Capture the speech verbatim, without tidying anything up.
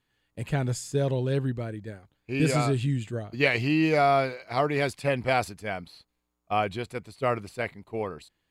and kind of settle everybody down. He, this uh, is a huge drive. Yeah, he uh, already has ten pass attempts uh, just at the start of the second quarters.